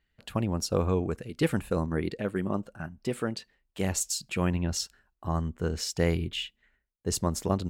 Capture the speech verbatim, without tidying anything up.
twenty-one Soho with a different film read every month and different guests joining us on the stage. This month's London